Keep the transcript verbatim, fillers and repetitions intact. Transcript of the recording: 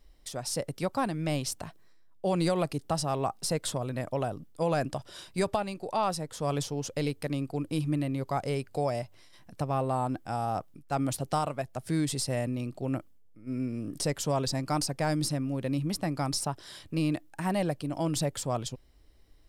se, että jokainen meistä on jollakin tasalla seksuaalinen olento. Jopa niin kuin aseksuaalisuus, eli niin kuin ihminen, joka ei koe tavallaan ää, tämmöistä tarvetta fyysiseen niin kuin, mm, seksuaaliseen kanssakäymiseen muiden ihmisten kanssa, niin hänelläkin on seksuaalisuus.